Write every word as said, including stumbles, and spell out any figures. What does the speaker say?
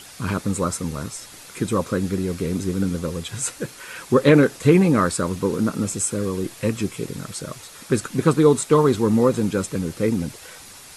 uh, happens less and less. Kids are all playing video games, even in the villages. We're entertaining ourselves, but we're not necessarily educating ourselves. Because the old stories were more than just entertainment.